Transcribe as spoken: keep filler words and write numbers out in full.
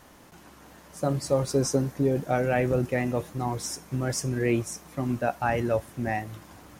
Some sources include a rival gang of Norse mercenaries from the Isle of Man.